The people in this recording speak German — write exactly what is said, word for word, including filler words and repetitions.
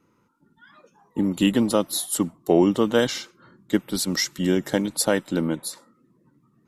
Im Gegensatz zu Boulder Dash gibt es im Spiel keine Zeitlimits.